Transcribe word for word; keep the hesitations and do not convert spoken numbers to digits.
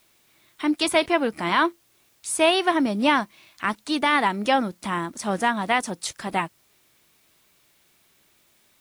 함께 살펴볼까요? save 하면요. 아끼다, 남겨놓다, 저장하다, 저축하다.